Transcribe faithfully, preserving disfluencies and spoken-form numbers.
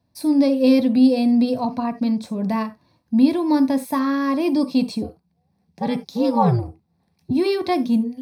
सुन्दै Airbnb apartment छोड्दा मेरो मन त साह्रै दुखी थियो। तर के गर्नु, यो एउटा घिन